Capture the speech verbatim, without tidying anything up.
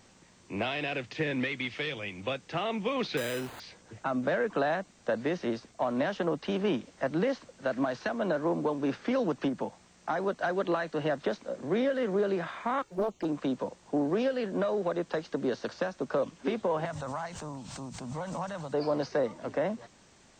Nine out of ten may be failing, but Tom Vu says, I'm very glad that this is on national T V. At least that my seminar room won't be filled with people. I would, I would like to have just really, really hard-working people who really know what it takes to be a success to come. People have the right to, to, to run whatever they want to say, okay?